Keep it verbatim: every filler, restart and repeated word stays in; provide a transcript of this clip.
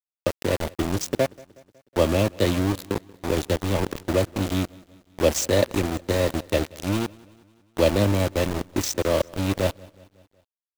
وكان في مصر، ومات يوسف وجميع إخوته وسائر ذلك الجيل، ونمى بنو إسرائيل